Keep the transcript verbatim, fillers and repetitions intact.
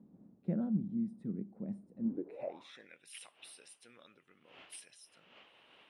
cannot be used to request invocation of a subsystem on the remote system.